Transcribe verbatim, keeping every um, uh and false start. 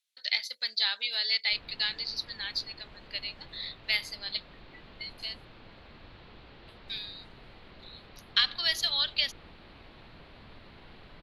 तो ऐसे पंजाबी वाले टाइप के गाने जिसमें नाचने का मन करेगा, वैसे वाले फिर। हम्म, आपको वैसे और कैसे